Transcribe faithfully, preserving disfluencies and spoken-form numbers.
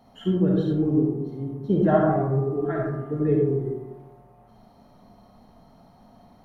书本式目录及近家访无误案件分类目录。